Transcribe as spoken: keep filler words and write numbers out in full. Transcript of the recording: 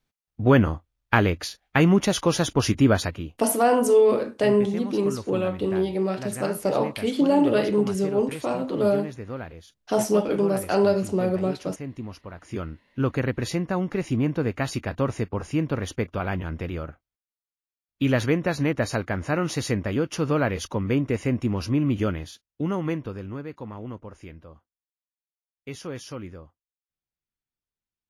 Bueno, Alex, hay muchas cosas positivas aquí. Was war denn so dein Lieblingsurlaub, den du je gemacht hast? War das dann auch Griechenland oder eben diese Rundfahrt? Oder hast du noch irgendwas anderes mal gemacht? Was céntimos por acción, lo que representa un crecimiento de casi catorce por ciento respecto al año anterior. Y las ventas netas alcanzaron sesenta y ocho dólares con veinte céntimos mil millones, un aumento del nueve coma uno por ciento. Eso es sólido.